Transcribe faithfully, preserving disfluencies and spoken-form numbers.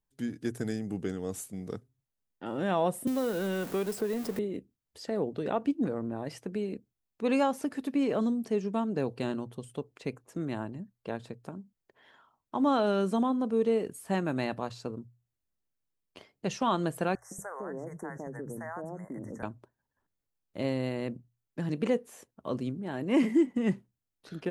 bir yeteneğim bu benim aslında. Ya aslında e, böyle söyleyince bir şey oldu. Ya bilmiyorum ya işte bir böyle ya aslında kötü bir anım tecrübem de yok yani otostop çektim yani gerçekten. Ama e, zamanla böyle sevmemeye başladım. Ya şu an mesela kişisel olarak şey tercih ederim. Seyahat mi edeceğim? Ee, hani bilet alayım yani. Çünkü